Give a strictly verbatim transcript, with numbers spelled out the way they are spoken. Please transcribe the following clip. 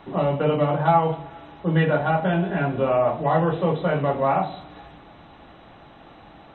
a bit about how we made that happen and uh, why we're so excited about Glass.